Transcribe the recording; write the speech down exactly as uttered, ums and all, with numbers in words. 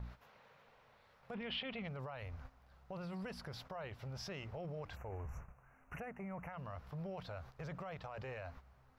Whether you're shooting in the rain, or there's a risk of spray from the sea or waterfalls, protecting your camera from water is a great idea.